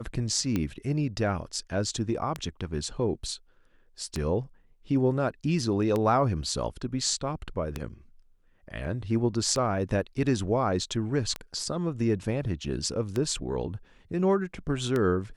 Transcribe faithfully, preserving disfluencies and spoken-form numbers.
have conceived any doubts as to the object of his hopes, still he will not easily allow himself to be stopped by them, and he will decide that it is wise to risk some of the advantages of this world in order to preserve